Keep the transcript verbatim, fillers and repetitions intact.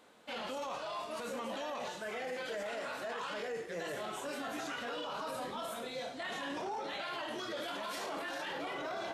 ممدوح استاذ ممدوح مش مجال اتهام، لا مش مجال اتهام يا استاذ، مفيش الكلام ده حصل اصلا. لا عشان نقول لا موجود يا